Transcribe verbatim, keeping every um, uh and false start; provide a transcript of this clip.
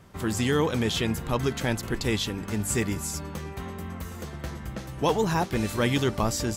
for zero-emissions public transportation in cities. What will happen if regular buses